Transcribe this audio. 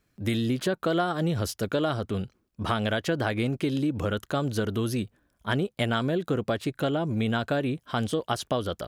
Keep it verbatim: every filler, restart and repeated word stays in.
दिल्लीच्या कला आनी हस्तकला हातूंत, भांगराच्या धागेन केल्लीं भरतकाम जरदोझी, आनी एनामेल करपाची कला मीनाकारी हांचो आस्पाव जाता.